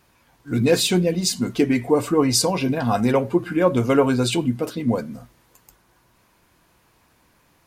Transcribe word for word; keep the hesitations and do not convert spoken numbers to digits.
Le nationalisme québécois florissant génère un élan populaire de valorisation du patrimoine.